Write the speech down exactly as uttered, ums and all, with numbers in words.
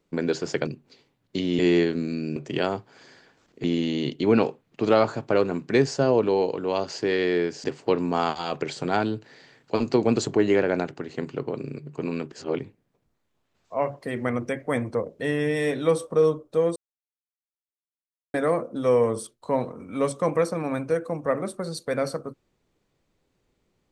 venderse secando. Y, em, ya, y, y bueno, ¿tú trabajas para una empresa o lo, lo haces de forma personal? ¿Cuánto, cuánto se puede llegar a ganar, por ejemplo, con, con una empresa Oli? Ok, bueno, te cuento. Eh, los productos, primero los, co- los compras al momento de comprarlos, pues esperas